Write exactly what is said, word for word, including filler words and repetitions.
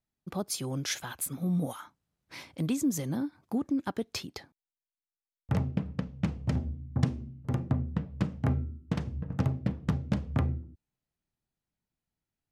Portion schwarzen Humor. In diesem Sinne, guten Appetit!